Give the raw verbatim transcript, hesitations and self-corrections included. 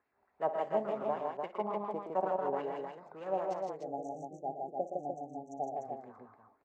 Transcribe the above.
La trama urbana té com a objecte regular l'estructura de la societat i la societat.